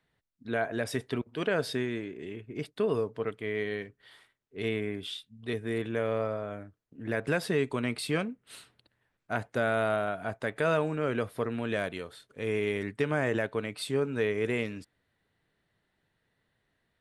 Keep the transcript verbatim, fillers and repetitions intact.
La- las estructuras eh, eh, es todo, porque eh, sh- desde la, la clase de conexión hasta, hasta cada uno de los formularios, eh, el tema de la conexión de herencia,